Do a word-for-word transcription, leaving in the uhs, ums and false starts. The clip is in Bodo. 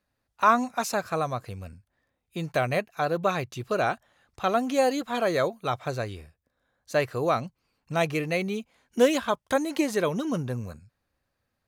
आं आसा खालामाखैमोन इन्टारनेट आरो बाहायथिफोरा फालांगियारि भारायाव लाफाजायो, जायखौ आं नागिरनायनि नै हाब्थानि गेजेरावनो मोनदोंमोन!